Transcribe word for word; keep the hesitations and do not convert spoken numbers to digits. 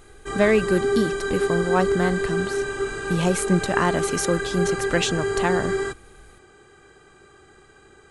Very good eat before the white man comes, he hastened to add as he saw Jean's expression of terror.